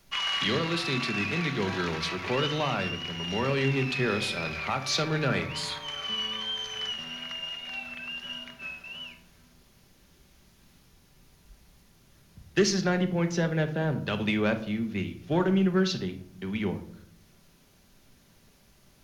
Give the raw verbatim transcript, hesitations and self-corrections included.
You're listening to the Indigo Girls, recorded live at the Memorial Union Terrace on hot summer nights. This is ninety point seven F M, W F U V, Fordham University, New York.